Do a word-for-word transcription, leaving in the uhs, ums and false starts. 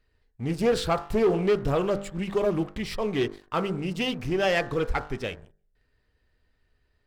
নিজের স্বার্থে অন্যের ধারণা চুরি করা লোকটির সঙ্গে আমি নিজেই ঘৃণায় এক ঘরে থাকতে চাইনি।